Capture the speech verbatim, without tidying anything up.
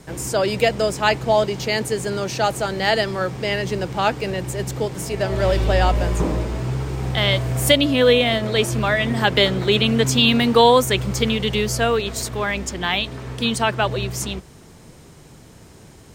And so you get those high quality chances and those shots on net, and we're managing the puck, and it's it's cool to see them really play offense. Uh, Sydney Healy and Lacey Martin have been leading the team in goals. They continue to do so, each scoring tonight. Can you talk about what you've seen?